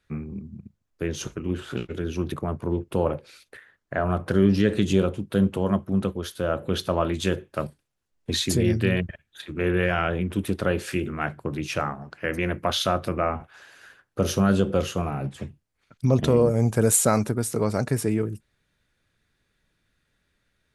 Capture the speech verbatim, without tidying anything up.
mh, penso che lui risulti come produttore. È una trilogia che gira tutta intorno appunto a questa, a questa valigetta che si Sì. vede, si vede a- in tutti e tre i film, ecco, diciamo, che viene passata da personaggio a personaggio. Molto E interessante questa cosa, anche se io il